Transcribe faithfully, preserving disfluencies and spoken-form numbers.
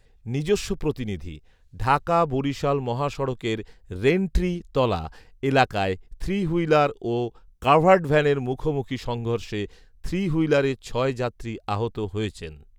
নিজস্ব প্রতিনিধি, ঢাকা বরিশাল মহাসড়কের রেইনট্রি তলা এলাকায় থ্রি হুইলার ও কাভার্ডভ্যানের মুখোমুখি সংঘর্ষে থ্রি হুইলারের ছয় যাত্রী আহত হয়েছেন